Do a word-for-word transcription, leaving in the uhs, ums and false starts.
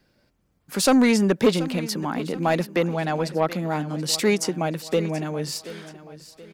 For some reason, the pigeon came to mind. It might have been when I was walking around on the streets. It might have been when I was